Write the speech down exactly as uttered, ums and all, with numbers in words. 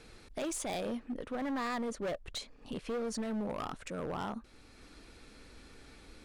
They say that when a man is whipped, he feels no more after a while.